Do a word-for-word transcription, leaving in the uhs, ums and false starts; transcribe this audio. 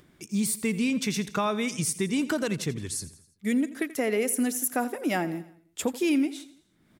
İstediğin çeşit kahveyi istediğin kadar içebilirsin. Günlük kırk T L'ye sınırsız kahve mi yani? Çok iyiymiş.